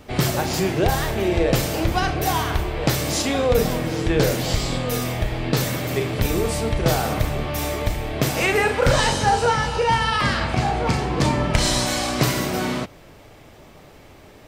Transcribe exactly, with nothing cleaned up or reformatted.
Ожидание и вода. Чего ты ждешь? Текила с утра или просто звонка?